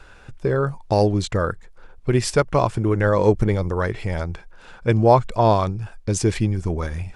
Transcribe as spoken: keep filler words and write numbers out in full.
There, all was dark, but he stepped off into a narrow opening on the right hand, and walked on as if he knew the way.